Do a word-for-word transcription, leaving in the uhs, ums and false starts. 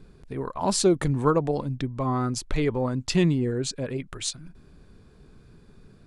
They were also convertible into bonds payable in ten years at eight percent.